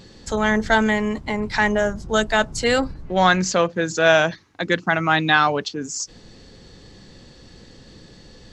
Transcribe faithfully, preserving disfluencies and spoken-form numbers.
to learn from and, and kind of look up to? One, Soph is a, a good friend of mine now, which is